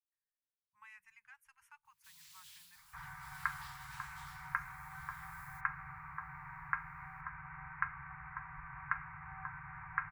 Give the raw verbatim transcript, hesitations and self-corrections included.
Моя делегация высоко ценит вашу энергию.